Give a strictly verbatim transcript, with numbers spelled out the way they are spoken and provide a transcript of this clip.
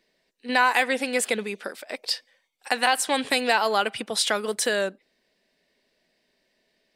not everything is going to be perfect. And that's one thing that a lot of people struggle to